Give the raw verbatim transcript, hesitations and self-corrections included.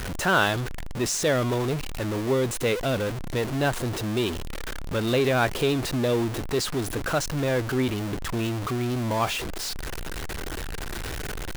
time, this ceremony and the words they uttered meant nothing to me, but later I came to know that this was the customary greeting between green Martians.